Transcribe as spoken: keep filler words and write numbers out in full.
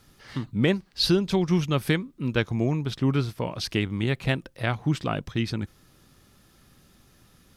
Hmm. Men siden to tusind og femten, da kommunen besluttede sig for at skabe mere kant, er huslejepriserne